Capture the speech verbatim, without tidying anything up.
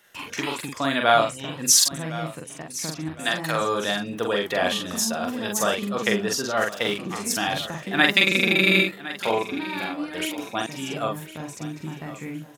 People complain about netcode and the wave dashing and stuff, and it's like, okay, this is our take on Smash, and I think and I totally valid. There's plenty of